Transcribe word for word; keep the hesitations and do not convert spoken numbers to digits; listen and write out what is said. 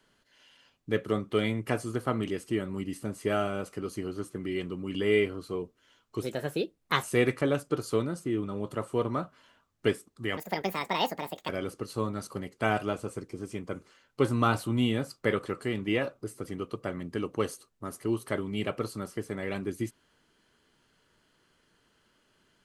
De pronto en casos de familias que vivan muy distanciadas, que los hijos estén viviendo muy lejos o cos- ¿Cositas así? Ah, cerca a las personas y de una u otra forma, pues digamos, pues que fueron pensadas para eso, para acercar a las personas, conectarlas, hacer que se sientan pues más unidas, pero creo que hoy en día está siendo totalmente lo opuesto, más que buscar unir a personas que estén a grandes distancias.